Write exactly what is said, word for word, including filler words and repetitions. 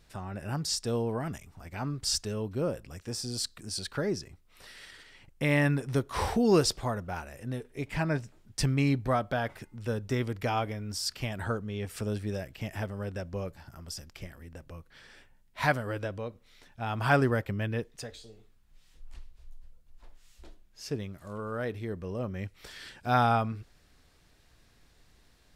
and I'm still running. Like, I'm still good. Like, this is, this is crazy. And the coolest part about it, and it, it kind of, to me, brought back the David Goggins Can't Hurt Me. For those of you that can't haven't read that book, I almost said can't read that book. Haven't read that book. Um, highly recommend it. It's actually sitting right here below me. Um,